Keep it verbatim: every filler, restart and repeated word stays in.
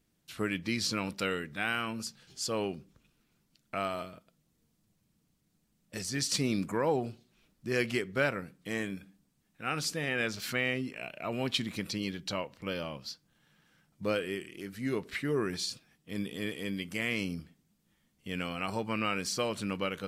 pretty decent on third downs. So uh, as this team grow, they'll get better. And, and I understand as a fan, I, I want you to continue to talk playoffs. But if you're a purist in, in, in the game, you know, and I hope I'm not insulting nobody because